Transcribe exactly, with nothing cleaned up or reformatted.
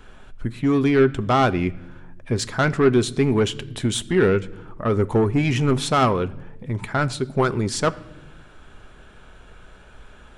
Peculiar to body, as contradistinguished to spirit, are the cohesion of solid, and consequently separate